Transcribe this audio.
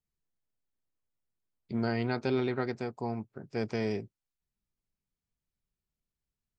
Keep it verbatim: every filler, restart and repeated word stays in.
Imagínate la libra que te compre, te, te,